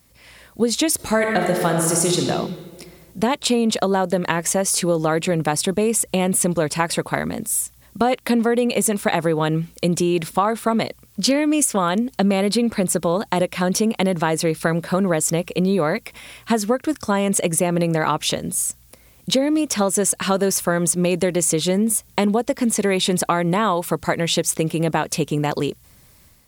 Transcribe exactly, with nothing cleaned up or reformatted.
was just part of the fund's decision, though. That change allowed them access to a larger investor base and simpler tax requirements. But converting isn't for everyone. Indeed, far from it. Jeremy Swan, a managing principal at accounting and advisory firm CohnReznick in New York, has worked with clients examining their options. Jeremy tells us how those firms made their decisions and what the considerations are now for partnerships thinking about taking that leap.